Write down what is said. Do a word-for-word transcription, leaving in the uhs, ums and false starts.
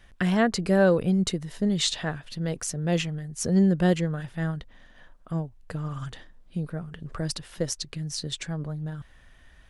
I had to go into the finished half to make some measurements, and in the bedroom I found... Oh, God, he groaned and pressed a fist against his trembling mouth.